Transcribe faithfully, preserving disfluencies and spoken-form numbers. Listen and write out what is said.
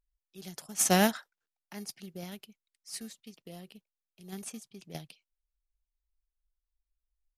Il a trois sœurs, Anne Spielberg, Sue Spielberg et Nancy Spielberg.